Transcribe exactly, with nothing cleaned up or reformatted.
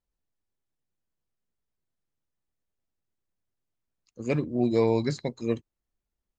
غير وج- وجسمك غير.